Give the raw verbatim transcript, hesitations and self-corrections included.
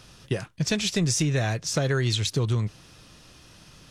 Yeah. It's interesting to see that cideries are still doing